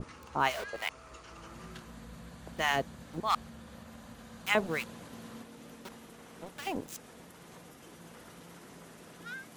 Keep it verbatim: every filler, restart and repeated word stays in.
eye-opening. That, look, every things.